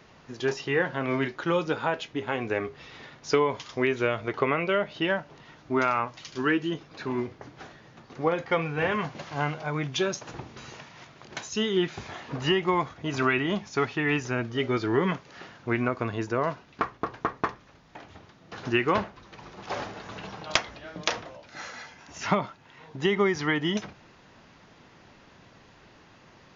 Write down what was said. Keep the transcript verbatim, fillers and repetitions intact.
is just here, and we will close the hatch behind them. So with uh, the commander here, we are ready to welcome them, and I will just see if Diego is ready. So here is uh, Diego's room. We'll knock on his door. Diego? So Diego is ready.